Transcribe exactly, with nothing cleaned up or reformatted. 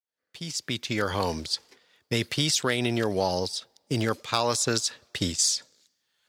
Peace be to your homes. May peace reign in your walls, in your palaces, peace.